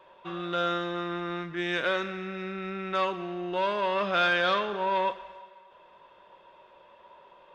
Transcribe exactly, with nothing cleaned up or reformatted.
بأن الله يرى